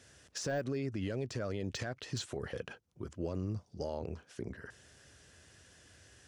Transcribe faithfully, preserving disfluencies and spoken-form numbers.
Sadly, the young Italian tapped his forehead with one long finger.